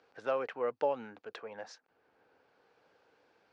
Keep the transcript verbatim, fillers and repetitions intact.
as though it were a bond between us.